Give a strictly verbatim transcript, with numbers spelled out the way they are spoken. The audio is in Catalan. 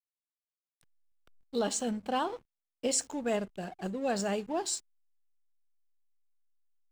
La central és coberta a dues aigües.